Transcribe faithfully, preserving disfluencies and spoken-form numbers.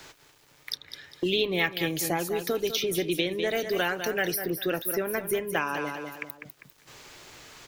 Linea che in seguito decise di vendere durante una ristrutturazione aziendale.